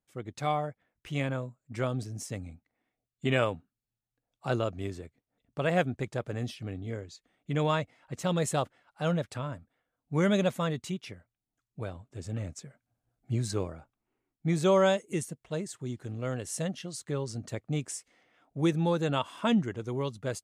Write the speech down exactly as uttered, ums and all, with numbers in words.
for guitar, piano, drums, and singing. You know, I love music, but I haven't picked up an instrument in years. You know why? I tell myself, I don't have time. Where am I going to find a teacher? Well, there's an answer. Musora. Musora is the place where you can learn essential skills and techniques with more than a hundred of the world's best